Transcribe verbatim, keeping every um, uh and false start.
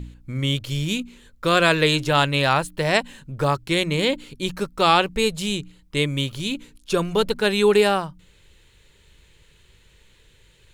मिगी घरा लेई जाने आस्तै गाह्‌कै ने इक कार भेजी ते मिगी चंभत करी ओड़ेआ।